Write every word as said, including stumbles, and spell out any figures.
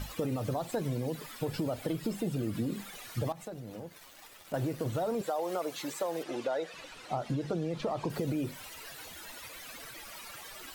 ktorý má dvadsať minút, počúva tritisíc ľudí, dvadsať minút, tak je to veľmi zaujímavý číselný údaj a je to niečo ako keby